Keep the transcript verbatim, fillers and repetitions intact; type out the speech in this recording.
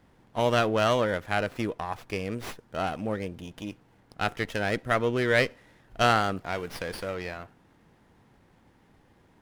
all that well, or have had a few off games. Uh, Morgan Geekie after tonight, probably, right? Um, I would say so, yeah.